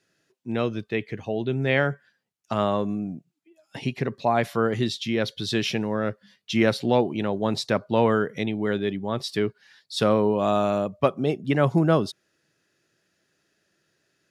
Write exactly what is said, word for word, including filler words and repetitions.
know that they could hold him there. Um, he could apply for his G S position or a G S low, you know, one step lower anywhere that he wants to. So, uh, but maybe, you know, who knows?